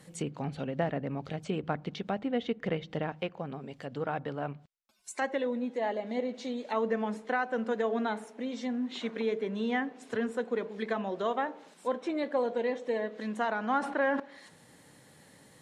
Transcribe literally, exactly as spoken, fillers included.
consolidarea democrației participative și creșterea economică durabilă. Statele Unite ale Americii au demonstrat întotdeauna sprijin și prietenie strânsă cu Republica Moldova. Oricine călătorește prin țara noastră